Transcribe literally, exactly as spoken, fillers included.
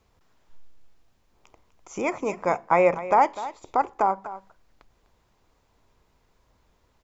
техника аиртач спартак